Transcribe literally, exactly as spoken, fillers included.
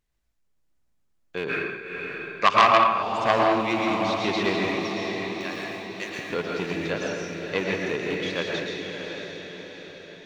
Eee, daha sağlıklı bir ilişki yaşayabiliriz. Yani, elbette özgürleşeceğiz. Elbette yeni işler çıkacak.